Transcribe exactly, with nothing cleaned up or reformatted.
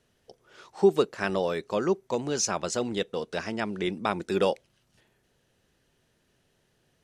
Khu vực Hà Nội có lúc có mưa rào và dông, nhiệt độ từ hai mươi lăm đến ba mươi tư độ.